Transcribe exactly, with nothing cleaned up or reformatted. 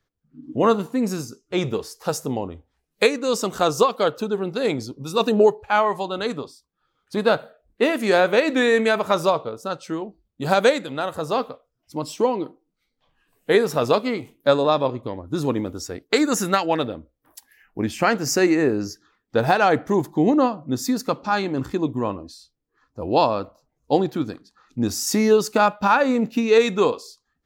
One of the things is eidos, testimony. Eidos and chazak are two different things. There's nothing more powerful than eidos. See that? If you have eidim, you have a chazaka. It's not true. You have eidim, not a chazaka. It's much stronger. Eidos chazaki, elolav achikoma. This is what he meant to say. Eidos is not one of them. What he's trying to say is that had I proved kuhuna, nesius kapayim and chiluk granos. That what? Only two things. Nesius kapayim ki eidos.